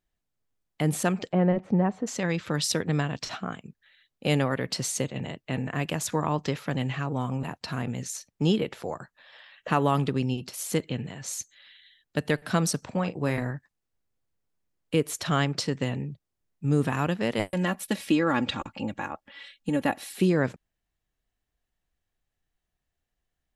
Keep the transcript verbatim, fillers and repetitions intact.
And some, and it's necessary for a certain amount of time in order to sit in it. And I guess we're all different in how long that time is needed for. How long do we need to sit in this? But there comes a point where it's time to then move out of it. And that's the fear I'm talking about. You know, that fear of